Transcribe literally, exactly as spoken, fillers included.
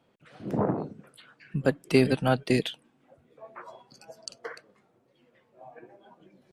But they were not there.